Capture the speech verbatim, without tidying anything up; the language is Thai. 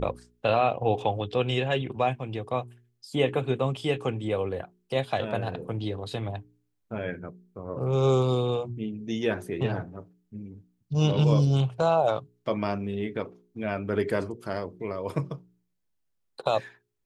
แบบแต่ว่าโหของคุณต้นนี้ถ้าอยู่บ้านคนเดียวก็เครียดก็คือต้องเครียดคนเดียวเลยอะแก้ไขใช่ปัญหาคนเดียวใช่ไหมใช่ครับก็เออมีดีอย่างเสียอย่างครับอืมอืมอืเราก็มถ้าประมาณนี้กับงานบริการลูกค้าของพวกเรา ครับ